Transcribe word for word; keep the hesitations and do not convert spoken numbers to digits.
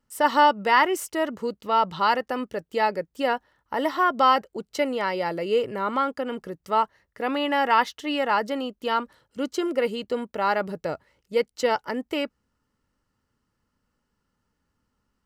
सः ब्यारिस्टर् भूत्वा भारतं प्रत्यागत्य अलाहाबाद् उच्चन्यायालये नामाङ्कनं कृत्वा क्रमेण राष्ट्रियराजनीत्यां रुचिं ग्रहीतुं प्रारभत, यच्च अन्ते